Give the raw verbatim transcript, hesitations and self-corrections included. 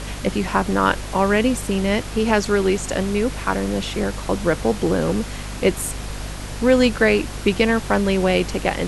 If you have not already seen it, he has released a new pattern this year called Ripple Bloom. It's really great, beginner-friendly way to get into